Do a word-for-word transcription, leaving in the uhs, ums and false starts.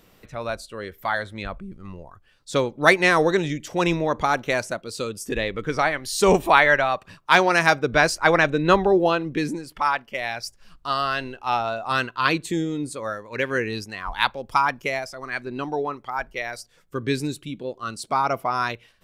I tell that story, it fires me up even more. So right now we're going to do twenty more podcast episodes today because I am so fired up. I want to have the best. I want to have the number one business podcast on uh, on iTunes or whatever it is now, Apple Podcasts. I want to have the number one podcast for business people on Spotify.